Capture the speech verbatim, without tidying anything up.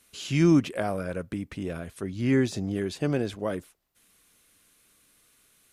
huge ally of B P I for years and years. Him and his wife